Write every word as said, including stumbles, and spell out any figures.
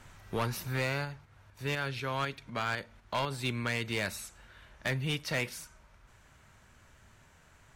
Once there, they are joined by Ozymandias, and he takes